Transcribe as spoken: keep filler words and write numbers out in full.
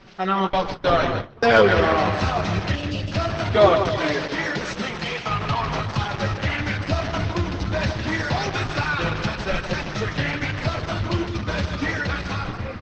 and I'm about to die. There we are. God.